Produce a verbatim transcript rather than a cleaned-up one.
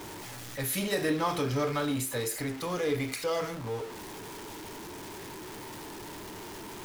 È figlia del noto giornalista e scrittore Victor Hugo.